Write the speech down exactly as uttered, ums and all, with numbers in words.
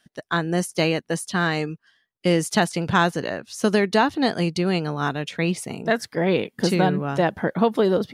on this day at this time is testing positive. So they're definitely doing a lot of tracing. That's great. Because then uh, that per- hopefully those